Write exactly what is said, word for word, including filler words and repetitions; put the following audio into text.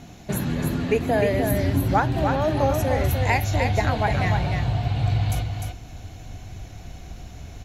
Because, because Rock and Roller Coaster is actually down right now. Right now.